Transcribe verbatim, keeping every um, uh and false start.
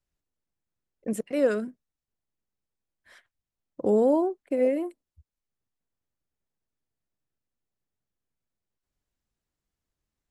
¿En serio? Ok.